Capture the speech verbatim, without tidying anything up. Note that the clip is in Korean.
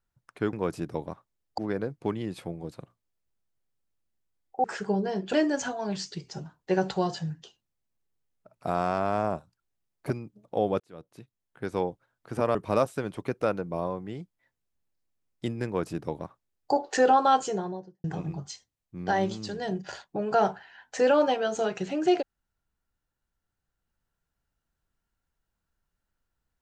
결국은 거지 너가. 결국에는 본인이 좋은 거잖아. 어, 그거는 좀 되는 상황일 수도 있잖아. 내가 도와줄게. 아, 근, 어, 맞지, 맞지. 그래서 그 사람을 받았으면 좋겠다는 마음이 있는 거지, 너가. 꼭 드러나진 않아도 된다는 음, 거지. 나의 음, 기준은 뭔가 드러내면서 이렇게 생색을